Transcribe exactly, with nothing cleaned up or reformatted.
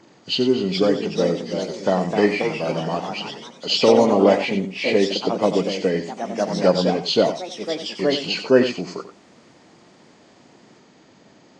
The citizens' right to vote is the foundation of our democracy. A stolen election shakes the public's faith in government itself. It's disgraceful for